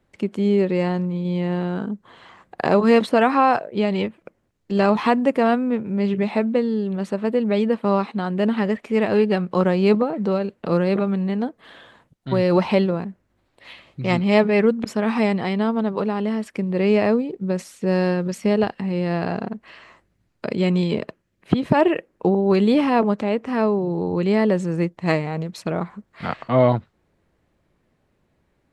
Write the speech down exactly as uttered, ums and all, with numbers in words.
كتير يعني. آه، وهي بصراحة يعني لو حد كمان م- مش بيحب المسافات البعيدة، فهو احنا عندنا حاجات كتيرة قوي جنب قريبة، دول قريبة مننا مم. و- وحلوة. مهم. يعني هي بيروت بصراحة، يعني اي نعم انا بقول عليها اسكندرية قوي، بس آه، بس هي لا، هي يعني في فرق، وليها متعتها وليها لذذتها يعني بصراحة. اه